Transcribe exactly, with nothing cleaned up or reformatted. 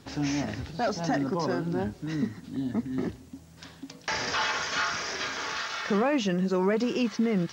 So, yeah, so that was a technical ball, term there. Mm, yeah, yeah. Corrosion has already eaten into